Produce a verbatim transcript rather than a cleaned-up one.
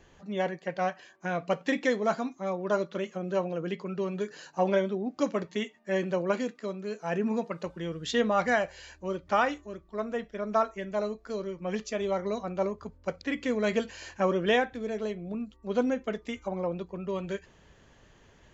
யாரு கேட்டா பத்திரிகை உலகம் ஊடகத்துறை வந்து அவங்களை வெளிக்கொண்டு வந்து அவங்களை வந்து ஊக்கப்படுத்தி இந்த உலகிற்கு வந்து அறிமுகப்படுத்தக்கூடிய ஒரு விஷயமாக ஒரு தாய் ஒரு குழந்தை பிறந்தால் எந்த அளவுக்கு ஒரு மகிழ்ச்சி அடைவார்களோ அந்த அளவுக்கு பத்திரிகை உலகில் ஒரு விளையாட்டு வீரர்களை முன் முதன்மைப்படுத்தி அவங்களை வந்து கொண்டு வந்து